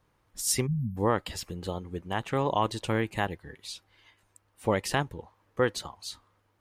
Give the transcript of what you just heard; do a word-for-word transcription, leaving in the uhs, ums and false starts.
Similar work has been done with natural auditory categories, for example, bird songs.